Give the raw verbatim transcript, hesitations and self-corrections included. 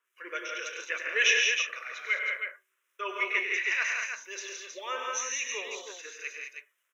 pretty much just the definition of chi-square. So we can test this one single statistic